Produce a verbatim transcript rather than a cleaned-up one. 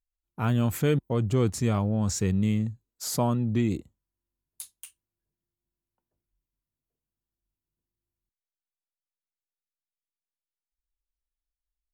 Àyànfẹ́ ọjọ́ ti àwọn ọ̀sẹ̀ ni Sunday.